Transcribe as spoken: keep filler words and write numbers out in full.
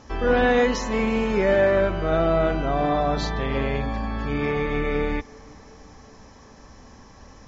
Praise the everlasting King.